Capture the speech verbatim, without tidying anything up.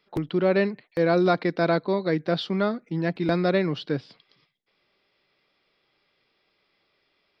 Kulturaren eraldaketarako gaitasuna, Iñaki Landaren ustez.